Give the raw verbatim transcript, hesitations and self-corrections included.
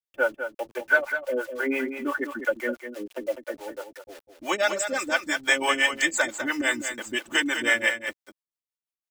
We understand that there were disagreements between the